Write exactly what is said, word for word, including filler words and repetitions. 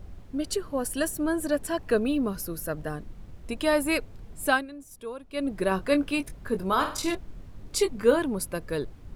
مےٚ چھ حوصلس منٛز رژھاہ کمی محسوس سپدان تکیاز سانین سٹور کین گراکن کِتھۍ خدمات چھ چھ غیر مستقل۔